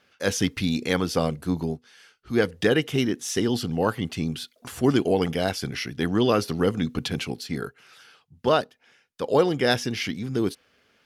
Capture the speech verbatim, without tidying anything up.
S A P, Amazon, Google, who have dedicated sales and marketing teams for the oil and gas industry. They realize the revenue potential is here. But the oil and gas industry, even though it's